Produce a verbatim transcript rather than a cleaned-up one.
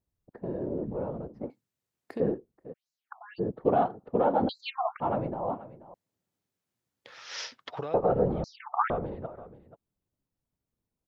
그 뭐라 그러지? 그, 그, 그 돌아 돌아가는 이유가 바람이 나와. 바람이 나와. 돌아가는 이유가 바람이 나와.